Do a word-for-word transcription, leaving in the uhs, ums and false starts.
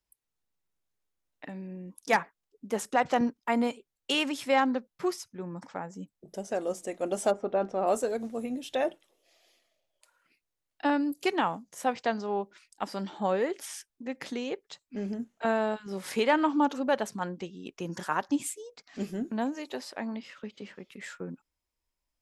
ähm, ja, das bleibt dann eine ewig währende Pusteblume quasi. Das ist ja lustig. Und das hast du dann zu Hause irgendwo hingestellt? Ähm, genau, das habe ich dann so auf so ein Holz geklebt, mhm. äh, so Federn nochmal drüber, dass man die, den Draht nicht sieht. Mhm. Und dann sieht das eigentlich richtig, richtig schön aus.